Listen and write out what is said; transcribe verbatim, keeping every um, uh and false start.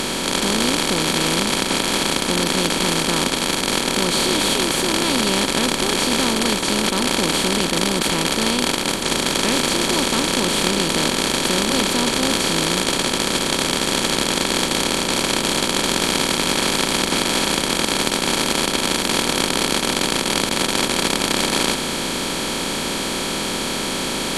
从你所言，我们可以看到，火势迅速蔓延，而波及到未经防火处理的木材堆，而经过防火处理的则未遭波及。